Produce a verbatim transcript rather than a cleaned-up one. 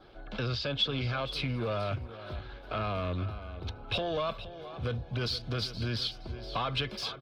is essentially how to uh, um, pull up the, this this this object